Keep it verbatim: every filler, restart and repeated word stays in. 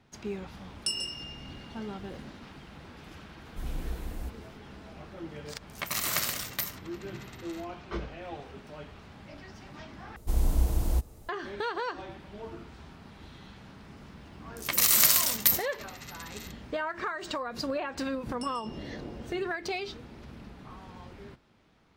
It's beautiful. I love it. I'll come get it. We've just been watching the hail. It's like... It just hit my car. It's like quarters. Yeah, our car's tore up, so we have to move from home. See the rotation?